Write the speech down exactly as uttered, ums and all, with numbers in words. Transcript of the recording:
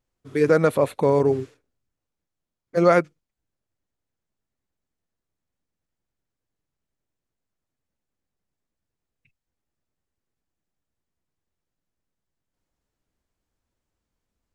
بيتأنى في افكاره. الواحد.